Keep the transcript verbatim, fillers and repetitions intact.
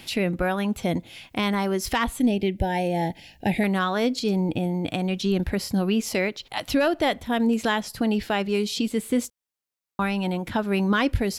manufacturer in Burlington. And I was fascinated by uh, her knowledge in, in energy and personal research. Throughout that time, these last twenty-five years, she's assisted and uncovering my personal